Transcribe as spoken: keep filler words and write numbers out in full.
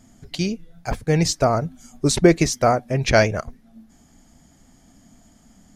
Turkey, Afghanistan, Uzbekistan and China.